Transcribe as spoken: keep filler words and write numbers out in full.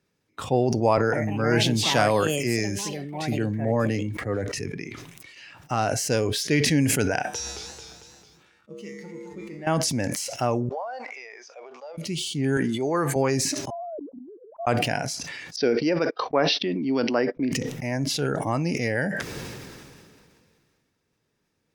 cold water or immersion shower is, is to your morning, to your morning productivity. Uh, so stay tuned for that. Okay, a couple of quick announcements. Uh, one is I would love to hear your voice on the podcast. So if you have a question you would like me to answer on the air,